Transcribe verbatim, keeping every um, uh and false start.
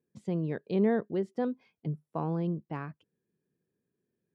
your inner wisdom and falling back